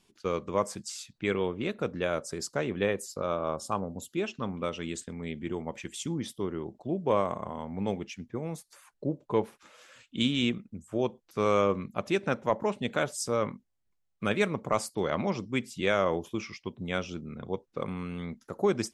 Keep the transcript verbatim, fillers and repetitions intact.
двадцать первого века для ЦСКА является самым успешным, даже если мы берем вообще всю историю клуба, много чемпионств, кубков. И вот ответ на этот вопрос, мне кажется, наверное, простой, а может быть, я услышу что-то неожиданное. Вот какое